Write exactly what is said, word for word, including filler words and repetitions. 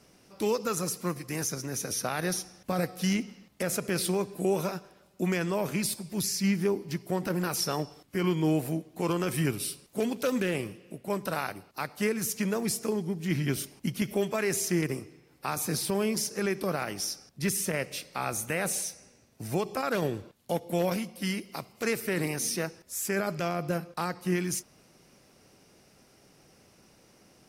todas as providências necessárias para que essa pessoa corra o menor risco possível de contaminação pelo novo coronavírus. Como também, o contrário, aqueles que não estão no grupo de risco e que comparecerem às sessões eleitorais de sete às dez, votarão. Ocorre que a preferência será dada àqueles